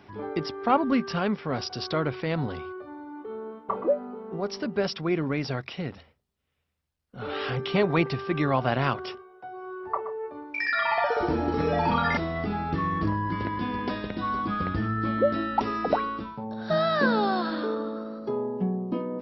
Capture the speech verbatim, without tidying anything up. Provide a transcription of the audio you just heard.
It's probably time for us to start a family. What's the best way to raise our kid? Uh, I can't wait to figure all that out.